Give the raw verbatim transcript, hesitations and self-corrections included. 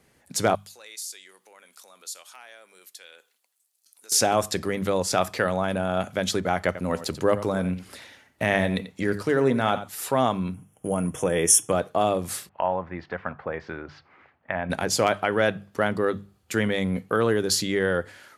It's about place. So you were born in Columbus, Ohio, moved to the South to Greenville, South Carolina, eventually back up north to Brooklyn. And you're clearly not from one place, but of all of these different places. And I, so I, I read Brown Girl Dreaming earlier this year,